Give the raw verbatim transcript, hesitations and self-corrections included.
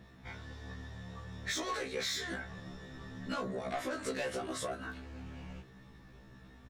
说的也是，那我的分子该怎么算呢？